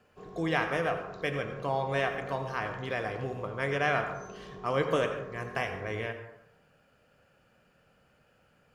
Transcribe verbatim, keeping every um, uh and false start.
กูอยากได้แบบเป็นเหมือนกองเลยอ่ะเป็นกองถ่ายมีหลายๆมุมอ่ะแม่งจะได้แบบเอาไว้เปิดงานแต่งอะไรเงี้ย